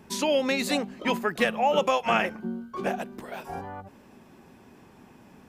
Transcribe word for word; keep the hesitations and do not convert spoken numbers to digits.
So amazing, you'll forget all about my bad breath.